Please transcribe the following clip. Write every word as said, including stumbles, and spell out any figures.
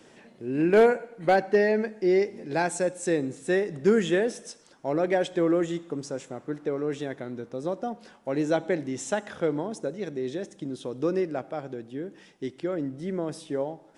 Le baptême et la Sainte Seine, c'est deux gestes. En langage théologique, comme ça je fais un peu le théologien quand même de temps en temps, on les appelle des sacrements, c'est-à-dire des gestes qui nous sont donnés de la part de Dieu et qui ont une dimension